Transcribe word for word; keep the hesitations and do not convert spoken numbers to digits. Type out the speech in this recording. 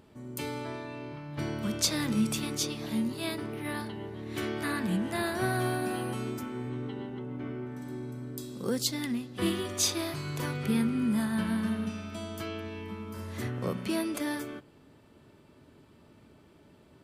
我这里天气很炎热，哪里呢？我这里一切都变了，我变得